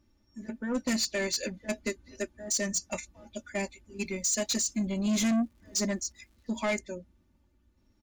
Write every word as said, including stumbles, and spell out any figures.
The protesters objected to the presence of autocratic leaders such as Indonesian President Suharto.